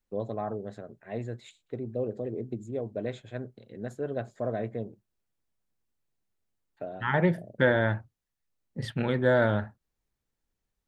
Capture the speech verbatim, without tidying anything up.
الوطن العربي مثلا عايزه تشتري الدوري الايطالي بقيت بتذيعه ببلاش عشان الناس ترجع تتفرج عليه تاني. ف عارف آه، اسمه ايه ده؟